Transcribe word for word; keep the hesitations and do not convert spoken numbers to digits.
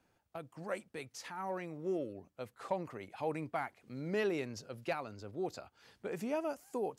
A great big towering wall of concrete holding back millions of gallons of water. But have you ever thought